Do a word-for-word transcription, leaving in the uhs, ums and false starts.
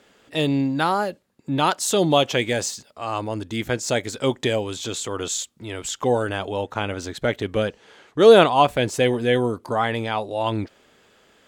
And not not so much, I guess, um, on the defense side, because Oakdale was just sort of, you know, scoring at will, kind of as expected. But really on offense, they were they were grinding out long